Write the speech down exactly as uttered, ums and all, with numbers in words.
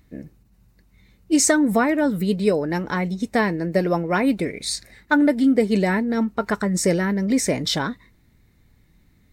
Isang viral video ng alitan ng dalawang riders ang naging dahilan ng pagkakansela ng lisensya